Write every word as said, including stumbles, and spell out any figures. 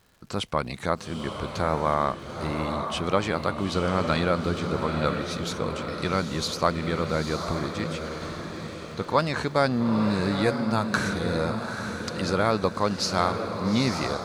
Też pani Katrin mnie pytała, i czy w razie ataku Izraela na Iran dojdzie do wojny na Bliskim Wschodzie. Iran jest w stanie miarodajnie odpowiedzieć. Dokładnie chyba jednak Izrael do końca nie wie,